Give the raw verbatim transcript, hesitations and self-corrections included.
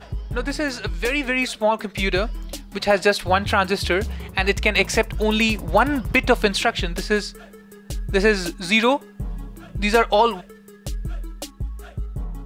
Now this is a very very small computer which has just one transistor and it can accept only one bit of instruction. This is this is zero. These are all